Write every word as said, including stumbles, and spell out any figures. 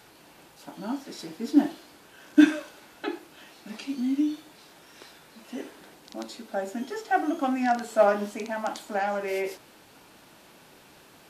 It's like MasterChef, isn't it? Gotta keep moving. That's it. Watch your placement. Just have a look on the other side and see how much flour there.